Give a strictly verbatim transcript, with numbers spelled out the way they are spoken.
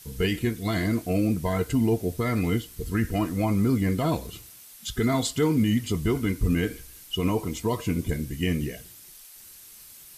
Vacant land owned by two local families for three point one million dollars. This canal still needs a building permit, so no construction can begin yet.